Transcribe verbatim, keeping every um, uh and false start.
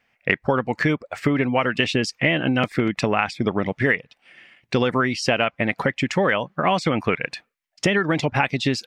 a portable coop, food and water dishes, and enough food to last through the rental period. Delivery, setup, and a quick tutorial are also included. Standard rental packages